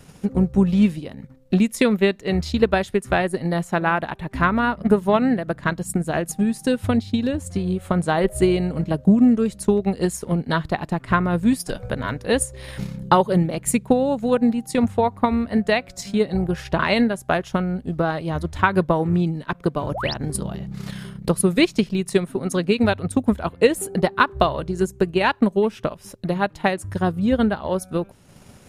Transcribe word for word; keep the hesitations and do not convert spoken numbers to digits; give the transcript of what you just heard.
und Bolivien. Lithium wird in Chile beispielsweise in der Salar de Atacama gewonnen, der bekanntesten Salzwüste von Chiles, die von Salzseen und Lagunen durchzogen ist und nach der Atacama-Wüste benannt ist. Auch in Mexiko wurden Lithiumvorkommen entdeckt, hier in Gestein, das bald schon über ja, so Tagebauminen abgebaut werden soll. Doch so wichtig Lithium für unsere Gegenwart und Zukunft auch ist, der Abbau dieses begehrten Rohstoffs, der hat teils gravierende Auswirkungen